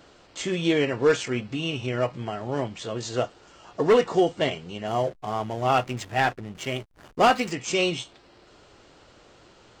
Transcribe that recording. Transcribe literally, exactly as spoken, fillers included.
two-year anniversary being here up in my room. So this is a, a really cool thing, you know. Um, a lot of things have happened and changed. A lot of things have changed